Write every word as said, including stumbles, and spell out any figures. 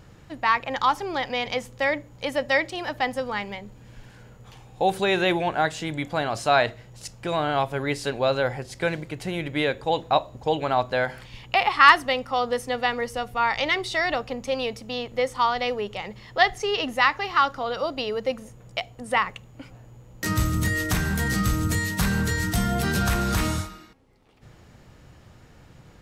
Back, and Austin Lippman is third is a third-team offensive lineman. Hopefully they won't actually be playing outside. It's going off of recent weather. It's going to be continue to be a cold out, cold one out there. It has been cold this November so far, and I'm sure it'll continue to be this holiday weekend. Let's see exactly how cold it will be with ex Zach.